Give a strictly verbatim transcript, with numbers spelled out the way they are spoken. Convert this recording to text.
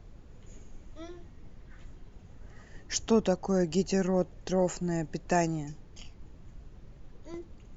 что такое гетеротрофное питание